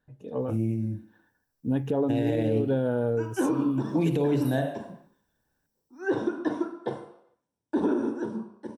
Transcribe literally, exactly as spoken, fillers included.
Aquela, e... naquela é... neura, assim... Os dois, né?